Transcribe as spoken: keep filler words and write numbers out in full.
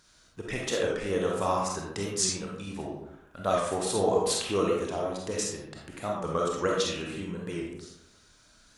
The picture appeared a vast and dead scene of evil, and I foresaw obscurely that I was destined to become the most wretched of human beings.